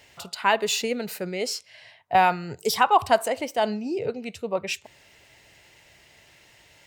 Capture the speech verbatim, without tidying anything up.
total beschämend für mich. Ähm, ich habe auch tatsächlich da nie irgendwie drüber gesprochen.